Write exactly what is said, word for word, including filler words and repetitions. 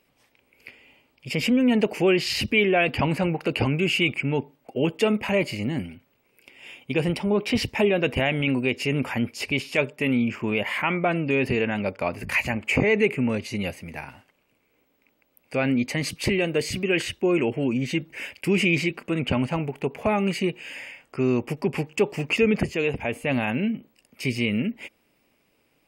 이천십육 년도 구월 십이일 날 경상북도 경주시 규모 오 점 팔의 지진은 이것은 천구백칠십팔 년도 대한민국의 지진 관측이 시작된 이후에 한반도에서 일어난 것 가운데서 가장 최대 규모의 지진이었습니다. 또한 이천십칠 년도 십일월 십오일 오후 두 시 이십구 분 경상북도 포항시 그 북구 북쪽 구 킬로미터 지역에서 발생한 지진